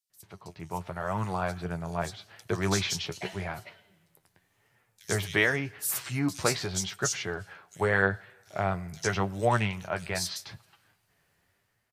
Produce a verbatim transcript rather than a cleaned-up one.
difficulty, both in our own lives and in the lives, the relationship that we have. There's very few places in Scripture where um, there's a warning against